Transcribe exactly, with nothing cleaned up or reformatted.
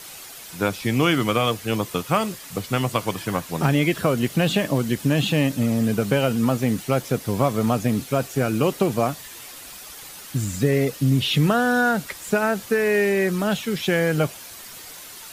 זה השינוי במדד המחירים לצרכן ב-שנים עשר חודשים האחרונים. אני אגיד לך, עוד לפני ש, עוד לפני שנדבר על מה זה אינפלציה טובה ומה זה אינפלציה לא טובה, זה נשמע קצת משהו של